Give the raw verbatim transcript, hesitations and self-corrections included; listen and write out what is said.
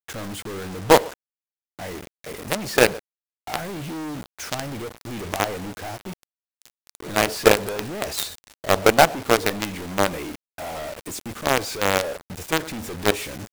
terms were in the book. I, I, then he said, are you trying to get me to buy a new copy? And I said, uh, yes, uh, but not because I need your money. Uh, it's because uh, the thirteenth edition